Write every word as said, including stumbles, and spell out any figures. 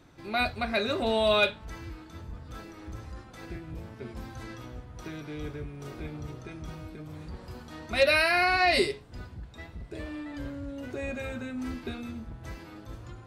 มามาหาเรื่องโหดไม่ได้